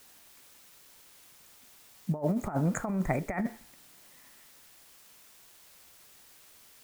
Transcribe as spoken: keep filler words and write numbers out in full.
Bổn phận không thể tránh.